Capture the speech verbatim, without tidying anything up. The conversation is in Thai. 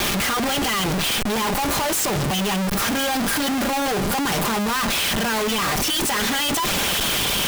เข้าด้วยกันแล้วก็ค่อยส่งไปยังเครื่องขึ้นรูปก็หมายความว่าเราอยากที่จะให้เจ้า